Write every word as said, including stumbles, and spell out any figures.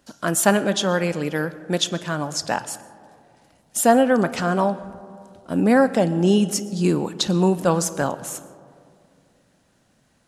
on Senate Majority Leader Mitch McConnell's desk. Senator McConnell, America needs you to move those bills.